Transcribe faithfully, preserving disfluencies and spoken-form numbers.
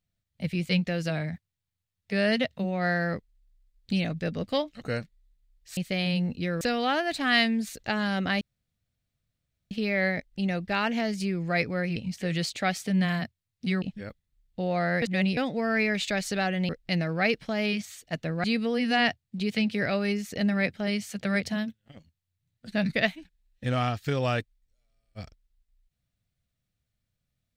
if you think those are good or, you know, biblical. Okay. Anything you're so a lot of the times um, I hear, you know, God has you right where you, so just trust in that you're, yep. or you know, you don't worry or stress about any in the right place at the right. Do you believe that? Do you think you're always in the right place at the right time? Oh. Okay. You know, I feel like uh,